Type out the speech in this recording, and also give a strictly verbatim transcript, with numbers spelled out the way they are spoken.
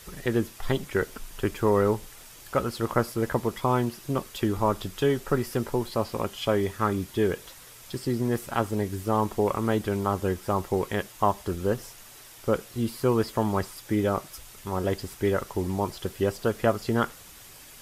It is paint drip tutorial. Got this requested a couple of times, not too hard to do, pretty simple, so I thought I'd show you how you do it. Just using this as an example. I may do another example after this, but you saw this from my speed art, my latest speed art called Monster Fiesta. If you haven't seen that,